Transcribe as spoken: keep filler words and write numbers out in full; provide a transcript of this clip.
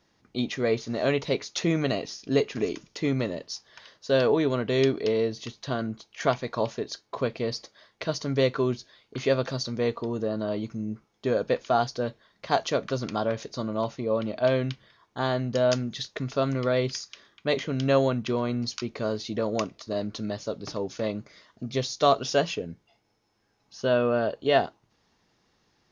each race, and it only takes two minutes, literally two minutes. So all you want to do is just turn traffic off, it's quickest. Custom vehicles, if you have a custom vehicle, then uh, you can do it a bit faster. Catch up doesn't matter if it's on and off, you're on your own. And um, just confirm the race. Make sure no one joins because you don't want them to mess up this whole thing. And just start the session. So uh, yeah.